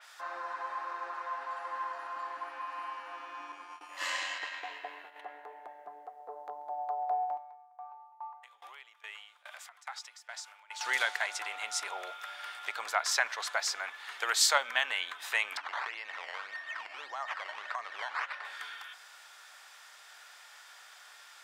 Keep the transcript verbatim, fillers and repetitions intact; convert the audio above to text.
Fantastic specimen when it's relocated in Hinsey Hall, becomes that central specimen. There are so many things to see in here, and the blue Welsh bonnet was kind of lost.